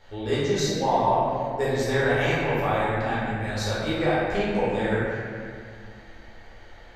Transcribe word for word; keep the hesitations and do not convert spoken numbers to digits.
religious law that is there to amplify every time you mess up. You've got people there